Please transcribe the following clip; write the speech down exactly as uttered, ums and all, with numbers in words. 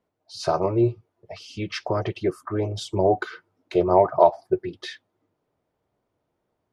Suddenly, a huge quantity of green smoke came out of the pit.